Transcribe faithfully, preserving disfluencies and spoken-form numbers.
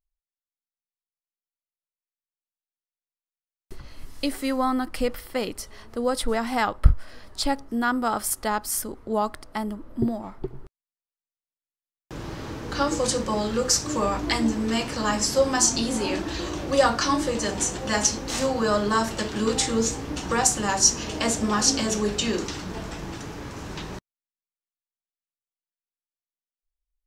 If you want to keep fit, the watch will help. Check the number of steps walked and more. Comfortable looks cool and make life so much easier. We are confident that you will love the Bluetooth bracelet as much as we do.